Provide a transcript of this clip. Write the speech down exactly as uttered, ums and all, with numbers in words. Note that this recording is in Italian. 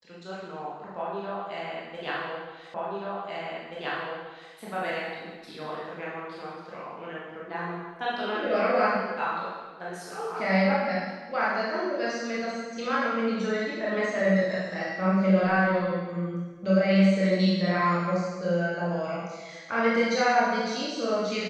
L'altro giorno proponilo e vediamo, proponilo e vediamo se va bene a tutti o ne proviamo anche un altro, non è un problema. Tanto non Allora guarda dato da nessuna parte. okay, vabbè. Guarda, tanto verso metà settimana, quindi giovedì per me sarebbe perfetto, anche l'orario, mhmm, dovrei essere libera post lavoro. Avete già deciso circa